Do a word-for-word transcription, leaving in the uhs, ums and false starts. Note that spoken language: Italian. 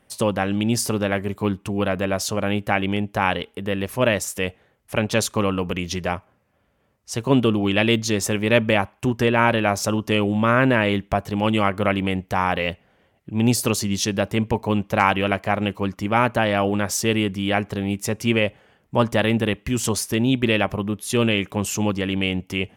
dal Ministro dell'Agricoltura, della Sovranità Alimentare e delle Foreste, Francesco Lollobrigida. Secondo lui, la legge servirebbe a tutelare la salute umana e il patrimonio agroalimentare. Il ministro si dice da tempo contrario alla carne coltivata e a una serie di altre iniziative volte a rendere più sostenibile la produzione e il consumo di alimenti,